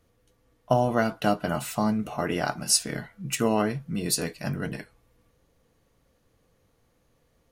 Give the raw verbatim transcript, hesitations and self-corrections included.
All wrapped up in a fun party atmosphere, joy, music and renew.